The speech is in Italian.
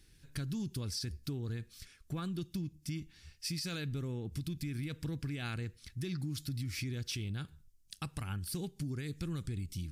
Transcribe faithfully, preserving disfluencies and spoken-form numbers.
accaduto al settore quando tutti si sarebbero potuti riappropriare del gusto di uscire a cena, a pranzo oppure per un aperitivo.